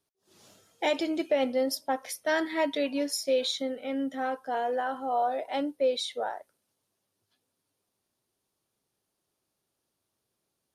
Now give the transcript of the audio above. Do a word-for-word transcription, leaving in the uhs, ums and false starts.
At independence, Pakistan had radio stations in Dhaka, Lahore and Peshawar.